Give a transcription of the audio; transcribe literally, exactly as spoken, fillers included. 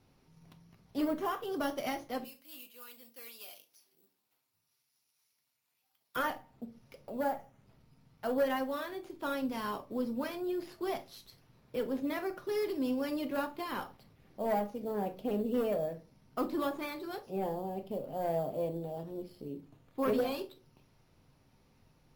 You were talking about the S W P. You joined in thirty-eight. I, what, what I wanted to find out was when you switched. It was never clear to me when you dropped out. Oh, I think when I came here. Oh, to Los Angeles? Yeah, when I came, uh, in, uh, let me see. forty-eight?